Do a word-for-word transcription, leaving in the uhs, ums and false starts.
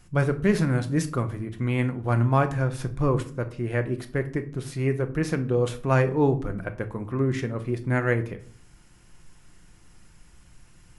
By the prisoner's discomfited mien, one might have supposed that he had expected to see the prison doors fly open at the conclusion of his narrative.